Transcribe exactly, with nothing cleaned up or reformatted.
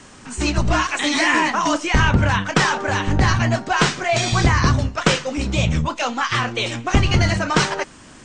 Sino ba kasi yan? Ako si Abra, Kadabra. Handa ka na ba, pre? Wala akong pake kung hindi, huwag kang maarte. Makinig ka na lang sa mga